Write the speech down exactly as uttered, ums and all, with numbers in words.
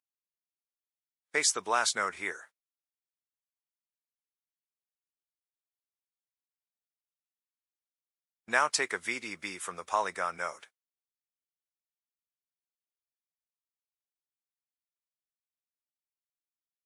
Paste the blast node here. Now take a V D B from the polygon node.